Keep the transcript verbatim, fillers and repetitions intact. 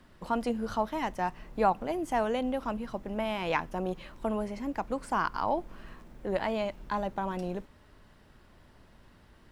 ความจริงคือเขาแค่อาจจะหยอกเล่นแซวเล่นด้วยความที่เขาเป็นแม่อยากจะมี conversation กับลูกสาวหรืออะไรประมาณนี้หรือ